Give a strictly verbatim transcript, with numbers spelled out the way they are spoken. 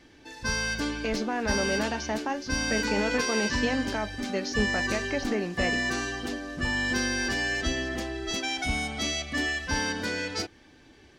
Es van anomenar acèfals perquè no reconeixien cap dels cinc patriarques de l'imperi.